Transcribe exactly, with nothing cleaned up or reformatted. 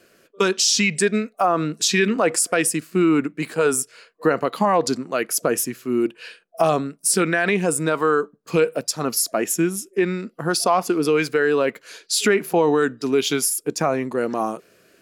But she didn't um, she didn't like spicy food because Grandpa Carl didn't like spicy food. Um, so Nanny has never put a ton of spices in her sauce. It was always very like straightforward, delicious Italian grandma